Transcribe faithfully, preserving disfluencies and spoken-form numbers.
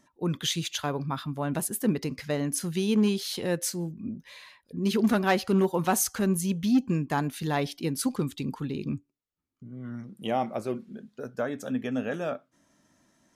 und Geschichtsschreibung machen wollen. Was ist denn mit den Quellen? Zu wenig, äh, zu nicht umfangreich genug? Und was können Sie bieten dann vielleicht Ihren zukünftigen Kollegen? Ja, also da jetzt eine generelle